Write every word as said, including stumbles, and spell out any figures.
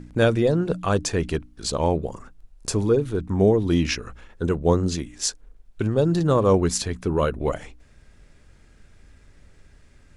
Now the end, I take it, is all one, to live at more leisure and at one's ease. But men do not always take the right way.